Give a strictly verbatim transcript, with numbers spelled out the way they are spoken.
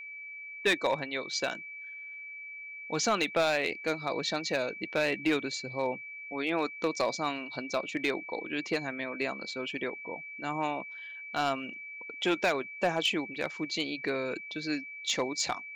对狗很友善。我上礼拜刚好，我想起来礼拜六的时候，我因为我都早上很早去遛狗，就是天还没有亮的时候去遛狗，然后嗯，就带我带他去我们家附近一个就是球场，